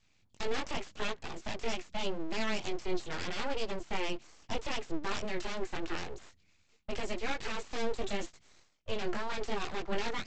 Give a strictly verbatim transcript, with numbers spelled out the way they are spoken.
And that takes practice. That takes being very intentional. And I would even say it takes biting your tongue sometimes. Because if you're accustomed to just, you know, go into, like, whenever